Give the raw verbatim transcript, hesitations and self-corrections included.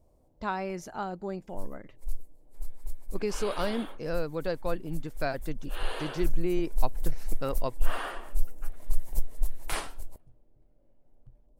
ties uh, going forward? Okay, so I am uh, what I call indefatigably optim- uh, op-